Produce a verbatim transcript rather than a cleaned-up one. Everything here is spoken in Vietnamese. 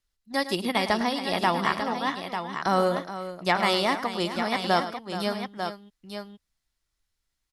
Nói chuyện thế này tao thấy nhẹ đầu hẳn luôn á. Ừ, dạo này á công việc nhỏ áp lực, nhưng nhưng